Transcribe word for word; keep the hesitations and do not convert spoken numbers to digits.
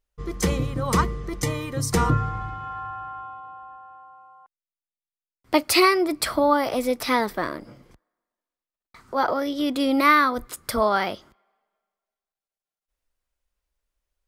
Potato, hot potato, stop. Pretend the toy is a telephone. What will you do now with the toy?